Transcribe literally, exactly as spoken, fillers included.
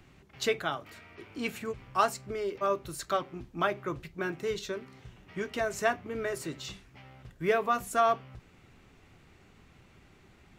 check out. If you ask me about the scalp micropigmentation, you can send me message via WhatsApp